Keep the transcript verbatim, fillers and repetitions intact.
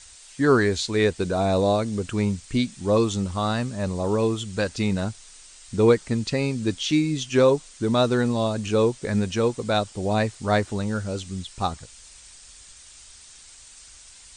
furiously at the dialogue between Pete Rosenheim and La Rose Bettina, though it contained the cheese joke, the mother-in-law joke, and the joke about the wife rifling her husband's pocket.